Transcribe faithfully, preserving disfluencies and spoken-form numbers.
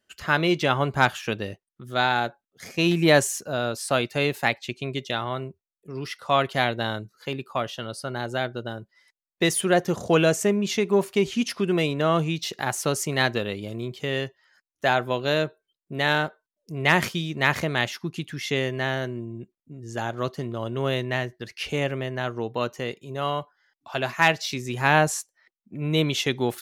همه جهان پخش شده و خیلی از سایت‌های فکت چکینگ جهان روش کار کردن، خیلی کارشناسا نظر دادن. به صورت خلاصه میشه گفت که هیچ کدوم اینا هیچ اساسی نداره، یعنی اینکه در واقع نه نخی نخ مشکوکی توشه، نه ذرات نانو، نه کرم، نه ربات. اینا حالا هر چیزی هست نمیشه گفت